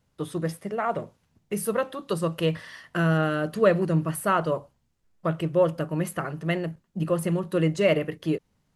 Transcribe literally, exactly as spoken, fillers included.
super stellato e soprattutto so che eh, tu hai avuto in passato qualche volta come stuntman di cose molto leggere perché